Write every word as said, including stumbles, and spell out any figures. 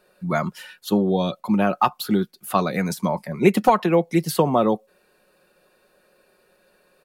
så kommer det här absolut falla en i smaken. Lite partyrock, lite sommarrock.